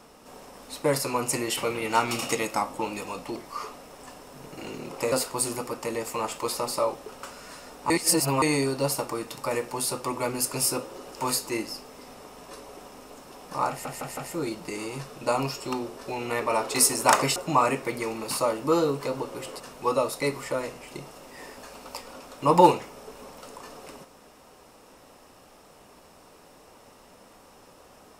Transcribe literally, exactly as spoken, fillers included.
Sper să mă înțelegi pe mine, n-am internet acolo unde mă duc. Te-ai să poți să-ți dă pe telefon, aș posta sau... Eu să eu de asta pe YouTube care poți să programezi când să postezi. Ar fi, ar, fi, ar fi o idee, dar nu știu cum naiba l-accesezi. Dacă știi cum repede un mesaj, bă, uite, bă, că știi, vă dau Skype-ul și aia, știi? No, bun.